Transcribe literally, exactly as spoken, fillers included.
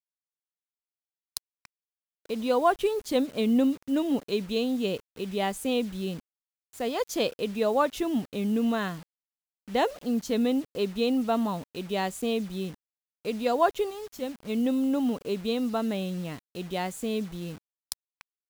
Aduɔwɔtwe nkyɛm enum no mu ebien yɛ aduasa abien. Sɛ yɛkyɛ aduɔwɔtwe mu enum a, dɛm nkyɛmu ebien bɛma wo aduasa abien. Aduɔwɔtwe no nkyɛm enum no mu ebien bɛma yɛanya aduasa abien.